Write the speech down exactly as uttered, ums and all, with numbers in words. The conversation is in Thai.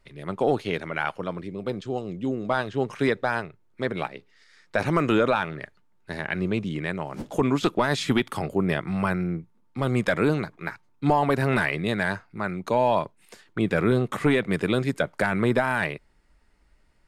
เนี่ยมันก็โอเคธรรมดาคนเราบางทีมันเป็นช่วงยุ่งบ้างช่วงเครียดบ้างไม่เป็นไรแต่ถ้ามันเรื้อรังเนี่ยนะฮะอันนี้ไม่ดีแน่นอนคุณรู้สึกว่าชีวิตของคุณเนี่ยมันมันมีแต่เรื่องหนักๆมองไปทางไหนเนี่ยนะมันก็มีแต่เรื่องเครียดมีแต่เรื่องที่จัดการไม่ได้